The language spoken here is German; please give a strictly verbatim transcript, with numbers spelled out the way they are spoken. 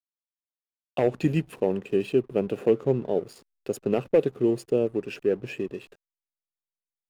Auch die Liebfrauenkirche brannte vollkommen aus, das benachbarte Kloster wurde schwer beschädigt.